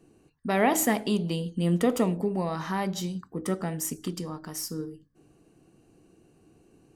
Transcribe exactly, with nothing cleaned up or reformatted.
Barasa Idi ni mtoto mkubwa wa Haji kutoka msikiti wa Kasuri.